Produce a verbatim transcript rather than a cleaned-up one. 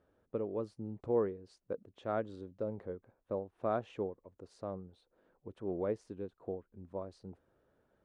but it was notorious that the charges of Dunkirk fell far short of the sums which were wasted at court in Weissenfels.